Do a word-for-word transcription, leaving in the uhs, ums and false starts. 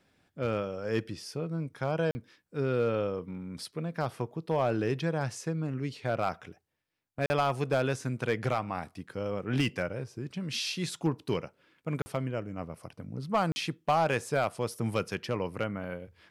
uh, episod în care uh, spune că a făcut o alegere asemenea lui Heracle. El a avut de ales între gramatică, litere, să zicem, și sculptură. Pentru că familia lui nu avea foarte mulți bani și pare să a fost învățăcel o vreme